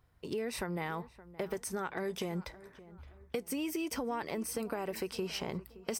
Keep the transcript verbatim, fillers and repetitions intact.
years from now, if it's not urgent. It's easy to want instant gratification,